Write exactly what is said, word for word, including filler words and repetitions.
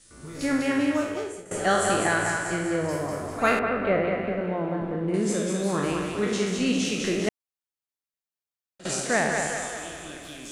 Dear Mammy, what is this? Elsie asked in the alarm, quite forgetting for the moment the news of the morning, which indeed she could never distress.